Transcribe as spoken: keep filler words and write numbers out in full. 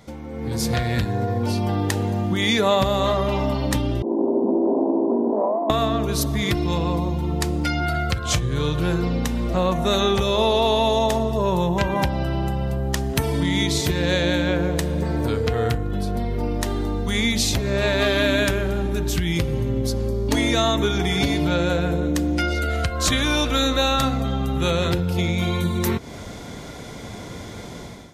His hands. We are, are His people, the children of the Lord. We share the hurt, we share the dreams. We are believers, children of the King.